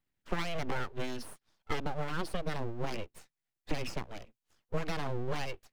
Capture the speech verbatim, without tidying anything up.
praying about this, uh, but we're also going to wait patiently. We're going to wait